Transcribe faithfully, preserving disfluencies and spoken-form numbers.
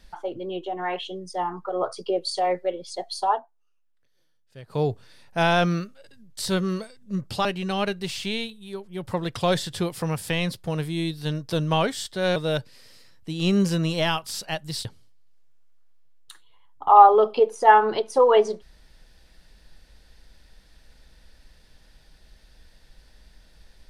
I think the new generation's um, got a lot to give, so ready to step aside. Fair call. Um, some played United this year. You're, you're probably closer to it from a fan's point of view than than most. Uh, the the ins and the outs at this. Oh, look, it's um, it's always a.